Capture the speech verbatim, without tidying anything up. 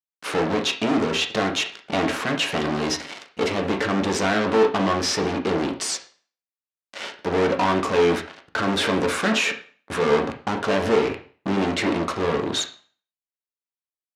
for which English, Dutch, and French families it had become desirable among city elites. The word enclave comes from the French verb enclaver, meaning to enclose.